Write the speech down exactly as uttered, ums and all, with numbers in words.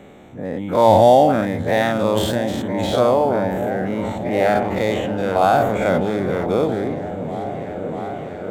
They go home and examine those things to be so, and there needs to be application to their life, which I believe there will be.